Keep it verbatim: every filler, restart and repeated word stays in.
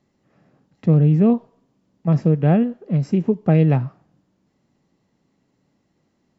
Chorizo Masoor Dal and Seafood Paella